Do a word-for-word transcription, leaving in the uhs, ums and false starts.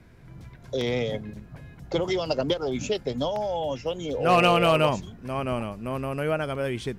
Eh, creo que iban a cambiar de billete, ¿no, Johnny? No, no, no, no, no, no, no, no, no, no iban a cambiar de billete.